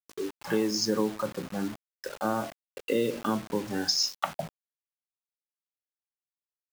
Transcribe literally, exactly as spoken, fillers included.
treize zéro quatre-vingt-un et en province.